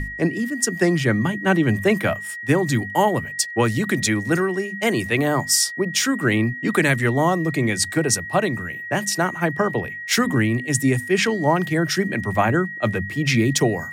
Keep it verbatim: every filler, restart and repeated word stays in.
and even some things you might not even think of. They'll do all of it, while you can do literally anything else. With TruGreen, you can have your lawn looking as good as a putting green. That's not hyperbole. TruGreen is the official lawn care treatment provider of the P G A Tour.